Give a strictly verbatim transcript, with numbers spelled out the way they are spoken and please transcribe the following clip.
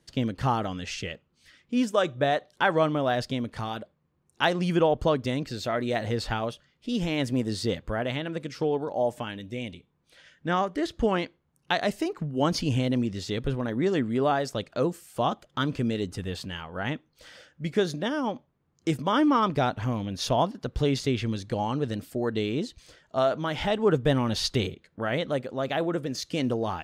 game of C O D on this shit. He's like, bet. I run my last game of C O D. I leave it all plugged in because it's already at his house. He hands me the zip, right? I hand him the controller. We're all fine and dandy. Now, at this point, I, I think once he handed me the zip was when I really realized, like, oh, fuck, I'm committed to this now, right? Because now, if my mom got home and saw that the PlayStation was gone within four days, uh, my head would have been on a stake, right? Like, like I would have been skinned alive.